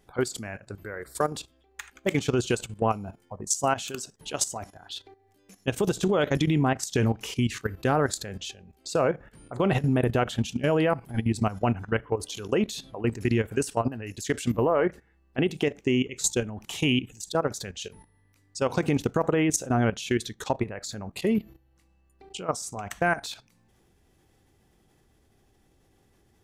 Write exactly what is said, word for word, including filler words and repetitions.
postman at the very front, making sure there's just one of these slashes, just like that. Now for this to work, I do need my external keyframe data extension. So I've gone ahead and made a data extension earlier. I'm going to use my one hundred records to delete. I'll leave the video for this one in the description below. I need to get the external key for this data extension. So I'll click into the properties and I'm going to choose to copy that external key, just like that.